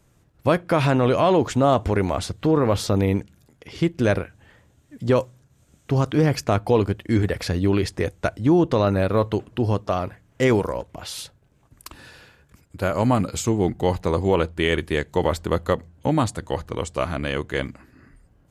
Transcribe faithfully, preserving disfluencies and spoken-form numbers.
Vaikka hän oli aluksi naapurimaassa turvassa, niin Hitler jo tuhatyhdeksänsataakolmekymmentäyhdeksän julisti, että juutalainen rotu tuhotaan Euroopassa. Tämä oman suvun kohtalo huoletti Erittiä kovasti, vaikka omasta kohtalostaan hän ei oikein